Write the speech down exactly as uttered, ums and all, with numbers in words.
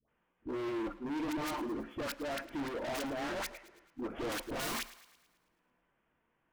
We read them out, we will set that to automatic. We'll select that.